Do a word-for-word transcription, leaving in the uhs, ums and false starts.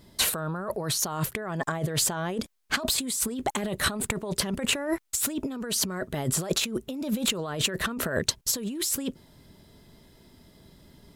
Firmer or softer on either side? Helps you sleep at a comfortable temperature? Sleep Number smart beds let you individualize your comfort, so you sleep